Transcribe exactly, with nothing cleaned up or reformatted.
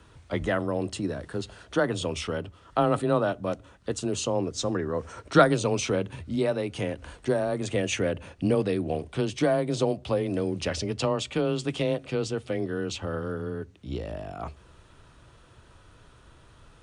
I guarantee that, because dragons don't shred. I don't know if you know that, but it's a new song that somebody wrote. Dragons don't shred. Yeah, they can't. Dragons can't shred. No, they won't, because dragons don't play no Jackson guitars, because they can't, because their fingers hurt. Yeah.